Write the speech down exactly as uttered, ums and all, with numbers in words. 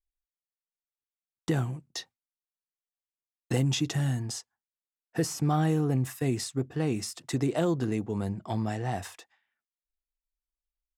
Don't. Then she turns, her smile and face replaced to the elderly woman on my left.